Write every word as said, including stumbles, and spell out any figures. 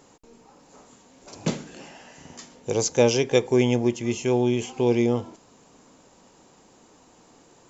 расскажи какую нибудь веселую историю